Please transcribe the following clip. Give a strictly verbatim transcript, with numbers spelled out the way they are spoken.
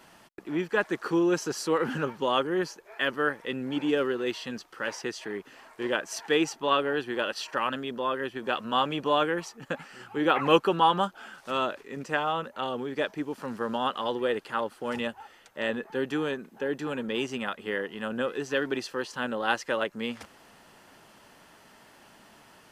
We've got the coolest assortment of bloggers ever in media relations press history. We've got space bloggers, we've got astronomy bloggers, we've got mommy bloggers, we've got Mocha Mama uh, in town. Um, we've got people from Vermont all the way to California, and they're doing they're doing amazing out here. You know, no, this is everybody's first time to Alaska like me.